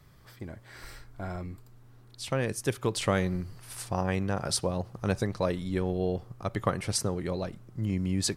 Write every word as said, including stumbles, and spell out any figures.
you know. Um, it's trying. It's difficult to try and find that as well. And I think like your, I'd be quite interested to know what your like new music